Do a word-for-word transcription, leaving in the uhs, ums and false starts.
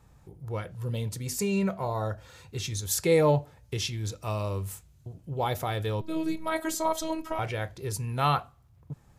What remains to be seen are issues of scale, issues of Wi-Fi availability. Microsoft's own project is not